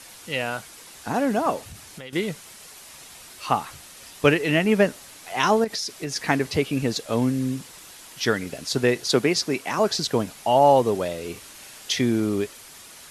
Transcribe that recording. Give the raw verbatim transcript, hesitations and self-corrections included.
Yeah. I don't know. Maybe. Huh. But in any event, Alex is kind of taking his own journey then. So they, so basically Alex is going all the way to